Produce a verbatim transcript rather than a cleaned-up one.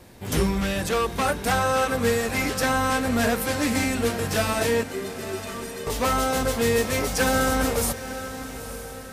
झूमे जो पठान मेरी जान महफिल ही लुट जाए, मेरी जान।